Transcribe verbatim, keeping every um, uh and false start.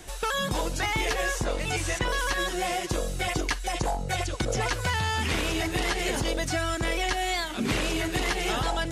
못지겠어 이제 무슨 해줘 빼줘 빼줘 빼줘 정말 미안해 집에 전화해 미안해